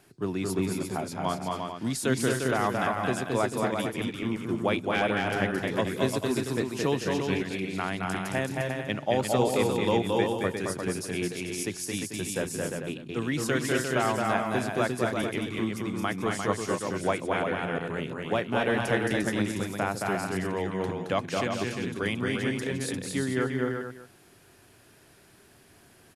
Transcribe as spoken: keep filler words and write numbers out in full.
released within the past month. Researchers found that physical activity improved the white matter integrity of physically fit children aged nine to ten, and also in low-fit participants aged sixty to seventy-eight. The researchers found that physical activity improves the microstructure of white matter in the brain. White matter integrity is linked with faster neural production within the brain regions and superior